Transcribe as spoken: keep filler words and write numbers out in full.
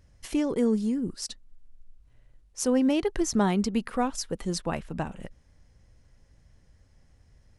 feel ill-used. So he made up his mind to be cross with his wife about it.